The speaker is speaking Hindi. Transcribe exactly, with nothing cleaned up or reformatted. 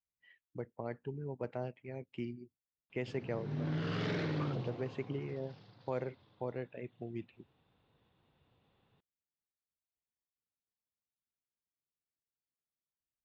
बट पार्ट टू में वो बता दिया कि कैसे क्या होता है। मतलब basically horror horror type movie थी।